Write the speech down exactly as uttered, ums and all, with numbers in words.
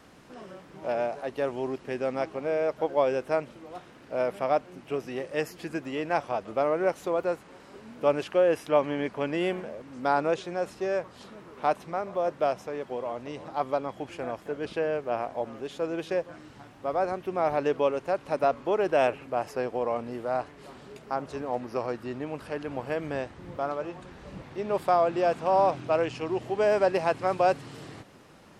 اگر ورود پیدا نکنه خب قاعدتاً فقط جزئی اسم چیز دیگه نخواهد بود. بنابراین وقتی صحبت از دانشگاه اسلامی میکنیم معناش این است که حتما باید بحث‌های قرآنی اولا خوب شناخته بشه و آموزش داده بشه و بعد هم تو مرحله بالاتر تدبر در بحث‌های قرآنی و همچنین آموزه‌های دینیمون خیلی مهمه. بنابراین این نوع فعالیت‌ها برای شروع خوبه، ولی حتما باید